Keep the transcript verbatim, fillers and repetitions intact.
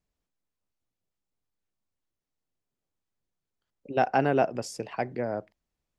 لا انا لا، بس الحاجة